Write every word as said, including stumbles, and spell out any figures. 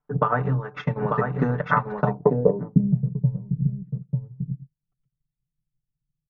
The by-election was a good outcome.